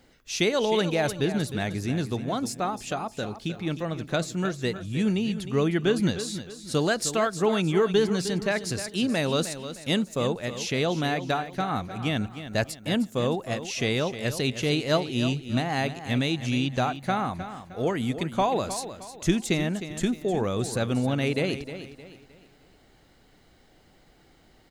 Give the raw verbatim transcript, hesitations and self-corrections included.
Shale Oil and Gas Business Magazine is the one-stop shop that'll keep you in front of the customers that you need to grow your business. So let's start growing your business in Texas. Email us, info at shale mag dot com. Again, that's info at shale, S H A L E, mag, M A G dot com. Or you can call us, two one zero, two four zero, seven one eight eight.